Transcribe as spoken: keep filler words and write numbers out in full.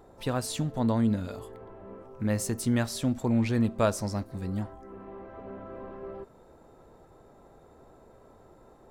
respiration pendant une heure, mais cette immersion prolongée n'est pas sans inconvénients.